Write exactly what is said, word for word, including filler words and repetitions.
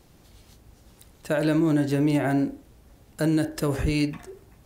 تعلمون جميعا أن التوحيد